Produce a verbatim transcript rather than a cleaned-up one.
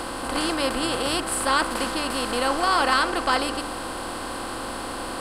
three में भी एक साथ दिखेगी निरहुआ और आम्रपाली की